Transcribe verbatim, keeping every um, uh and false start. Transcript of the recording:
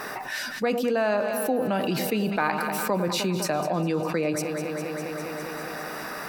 Regular fortnightly feedback from a tutor on your creative.